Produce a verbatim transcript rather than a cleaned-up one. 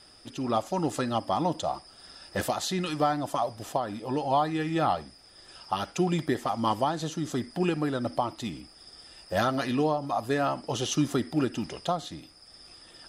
I tu la fono whainga palota. E whaasino i vaenga wha upu whai o loo ai ai ai. A tuli pe wha mawai se sui whai pule maila na pati. E anga iloa ma avea o se sui whai pule tuto tasi.